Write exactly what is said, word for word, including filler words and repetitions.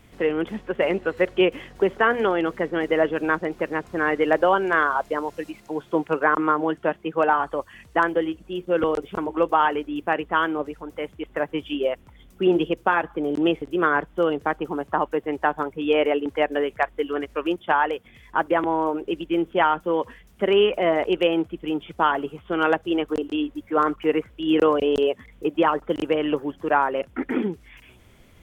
in un certo senso, perché quest'anno in occasione della giornata internazionale della donna abbiamo predisposto un programma molto articolato, dandogli il titolo, diciamo, globale di Parità, nuovi contesti e strategie, quindi che parte nel mese di marzo. Infatti, come è stato presentato anche ieri all'interno del cartellone provinciale, abbiamo evidenziato tre eh, eventi principali che sono alla fine quelli di più ampio respiro e, e di alto livello culturale.